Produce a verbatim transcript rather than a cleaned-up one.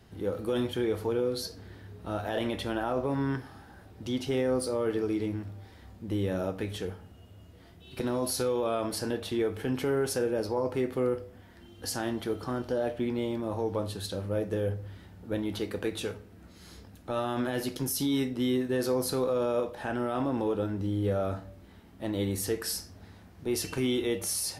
You're going through your photos, uh, adding it to an album, details, or deleting the uh, picture. You can also um, send it to your printer, set it as wallpaper, assign it to a contact, rename, a whole bunch of stuff right there when you take a picture. Um, as you can see, the, there's also a panorama mode on the uh, N eighty-six. Basically, it's